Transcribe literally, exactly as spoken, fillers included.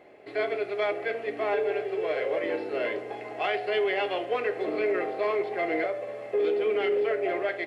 Seven is about fifty-five minutes away. What do you say? I say we have a wonderful singer of songs coming up with a tune I'm certain you'll recognize.